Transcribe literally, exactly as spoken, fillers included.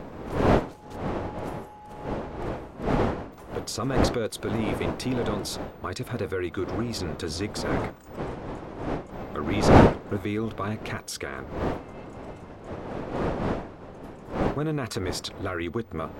But some experts believe entelodonts might have had a very good reason to zigzag. A reason revealed by a CAT scan. When anatomist Larry Whitmer